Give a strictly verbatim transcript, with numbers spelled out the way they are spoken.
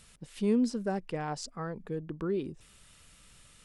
The fumes of that gas aren't good to breathe.